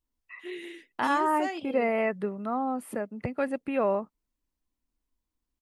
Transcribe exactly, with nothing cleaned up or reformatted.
Isso Ai, aí. credo. Nossa, não tem coisa pior.